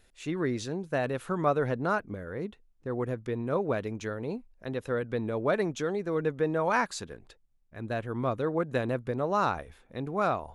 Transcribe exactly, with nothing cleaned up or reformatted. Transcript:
She reasoned that if her mother had not married, there would have been no wedding journey, and if there had been no wedding journey, there would have been no accident, and that her mother would then have been alive and well.